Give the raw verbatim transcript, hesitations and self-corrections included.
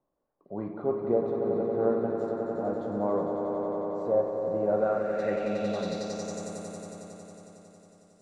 "We could get to the pyramids by tomorrow," said the other, taking the money.